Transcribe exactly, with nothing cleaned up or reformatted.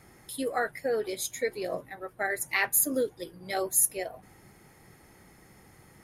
Q R code is trivial and requires absolutely no skill.